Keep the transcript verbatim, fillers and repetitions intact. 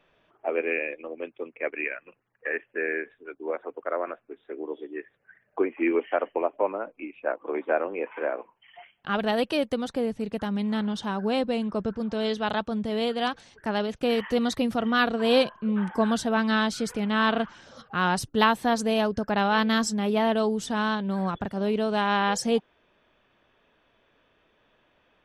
a ver eh, no momento en que abrirá, ¿no? Estes dúas autocaravanas, pues seguro que lles coincidiu estar pola zona e xa aproveitaron e estrearon. A verdade é que temos que decir que tamén na nosa web, en cope.es barra Pontevedra, cada vez que temos que informar de mm, como se van a xestionar as plazas de autocaravanas na Illa de Arousa, no aparcadoiro da S E C,